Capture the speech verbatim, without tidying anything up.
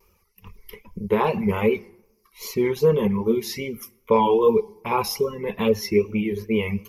That night, Susan and Lucy follow Aslan as he leaves the inn.